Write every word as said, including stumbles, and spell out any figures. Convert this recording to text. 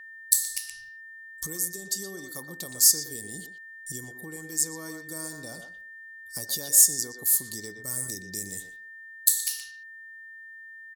Pulezidenti Yoweri Kaguta Museveni ye mukulembeze wa Uganda akyasinze okufugira ebbanga eddene.